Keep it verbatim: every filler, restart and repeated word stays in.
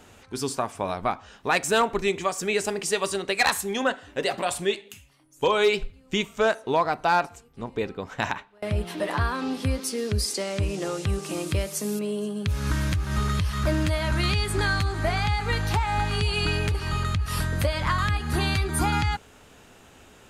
Eu só estava a falar, vá. Likezão, partilhem com os vossos amigos. Sabem que se você não tem graça nenhuma. Até à próxima e... Foi! FIFA, logo à tarde. Não percam. But I'm here to stay. No, you can't get to me. And there is no barricade that I